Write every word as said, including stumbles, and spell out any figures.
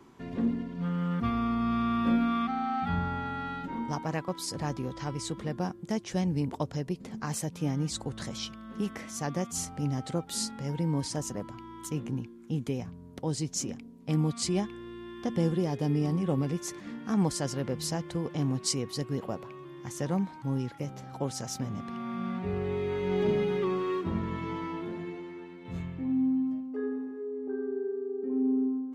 ლაპარაკობს რადიო თავისუფლება და ჩვენ ვიმყოფებით ასათიანის კუთხეში. იქ, სადაც ბინადრობს ბევრი მოსაზრება, წიგნი, იდეა, პოზიცია, ემოცია და ბევრი ადამიანი, რომელიც ამ მოსაზრებებსა თუ ემოციებზე გვიყვება. ასე რომ მოირგეთ ყურსასმენები.